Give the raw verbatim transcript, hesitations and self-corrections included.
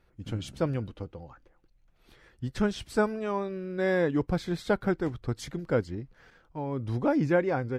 이천십삼 년부터였던 것 같아요. 이천십삼 년에 요파씨를 시작할 때부터 지금까지 어, 누가 이 자리에 앉아